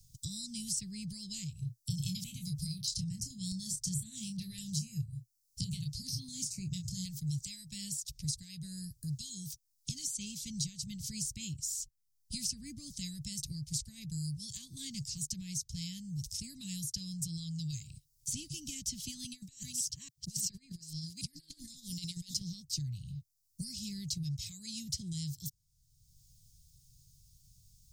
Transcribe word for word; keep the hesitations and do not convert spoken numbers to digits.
all-new Cerebral Way, an innovative approach to mental wellness designed around you. You'll get a personalized treatment plan from a therapist, prescriber, or both in a safe and judgment-free space. Your Cerebral therapist or prescriber will outline a customized plan with clear milestones along the way, so you can get to feeling your best. With Cerebral, you're not alone in your mental health journey. We're here to empower you to live a